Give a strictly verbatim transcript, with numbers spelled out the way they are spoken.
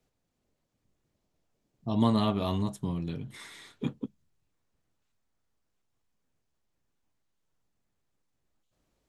Aman abi anlatma öyle.